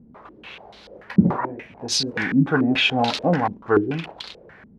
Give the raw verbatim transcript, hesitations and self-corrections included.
Right, this is the international unlocked version.